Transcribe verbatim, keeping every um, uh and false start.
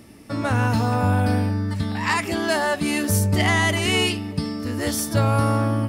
My heart, I can love you steady through this storm.